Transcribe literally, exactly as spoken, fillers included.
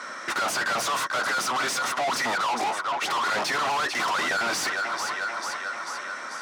В конце концов, оказывались в паутине долгов, что гарантировало их лояльность.